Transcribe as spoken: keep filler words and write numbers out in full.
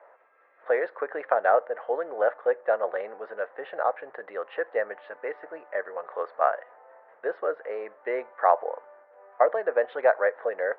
Players quickly found out that holding left-click down a lane was an efficient option to deal chip damage to basically everyone close by. This was a big problem. Hardlight eventually got rightfully nerfed